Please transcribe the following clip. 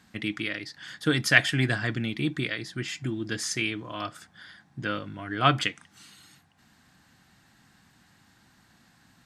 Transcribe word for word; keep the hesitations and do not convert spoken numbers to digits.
A P Is. So it's actually the Hibernate A P Is which do the save of the model object.